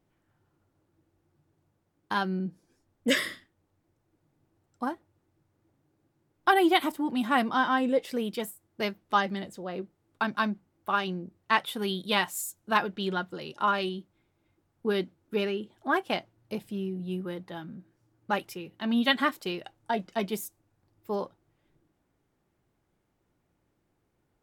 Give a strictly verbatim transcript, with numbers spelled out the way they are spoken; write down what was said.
Um, what? Oh, no, you don't have to walk me home. I, I literally just live five minutes away. I'm, I'm fine. Actually, yes, that would be lovely. I would really like it if you, you would, um, like to. I mean, you don't have to. I, I just thought...